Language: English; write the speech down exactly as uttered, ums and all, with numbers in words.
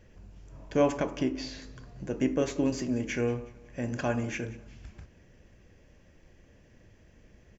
twelve Cupcakes The Paper Stone Signature and Carnation